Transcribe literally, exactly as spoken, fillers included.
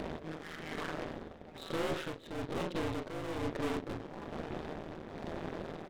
слушать вот эти музыкальные клипы.